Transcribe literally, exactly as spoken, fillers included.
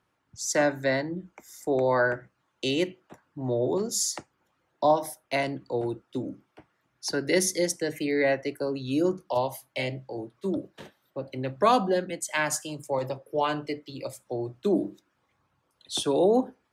seven four eight moles of N O two. So this is the theoretical yield of N O two. But in the problem, it's asking for the quantity of O two. So